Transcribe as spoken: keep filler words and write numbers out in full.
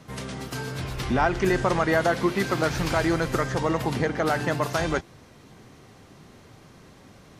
लाल किले पर मर्यादा टूटी, प्रदर्शनकारियों ने सुरक्षा बलों को घेर कर लाठियां बरसाई।